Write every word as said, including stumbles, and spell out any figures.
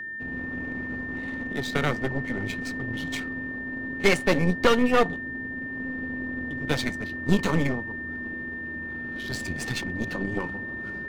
Jeszcze raz wygłupiłem się w swoim życiu. Jestem ni to, ni owo. I ty też jesteś ni to, ni owo. Wszyscy jesteśmy ni to, ni owo.